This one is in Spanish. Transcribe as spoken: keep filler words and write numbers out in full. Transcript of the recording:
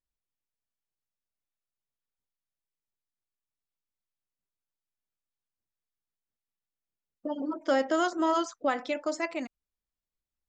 Perfecto. De todos modos, cualquier cosa que